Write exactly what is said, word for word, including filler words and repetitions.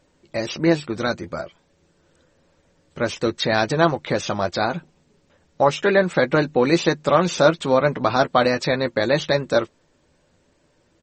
SBS Gujarati પર પ્રસ્તુત છે આજના મુખ્ય સમાચાર. ઓસ્ટ્રેલિયન ફેડરલ પોલીસે ત્રણ સર્ચ વોરંટ બહાર પાડ્યા છે અને પેલેસ્ટાઇન તરફ